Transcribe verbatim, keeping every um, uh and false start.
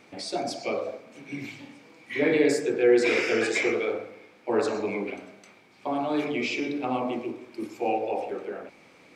Makes sense, but the idea is that there is a, there is a sort of a horizontal movement. Finally, you should allow people to fall off your pyramid.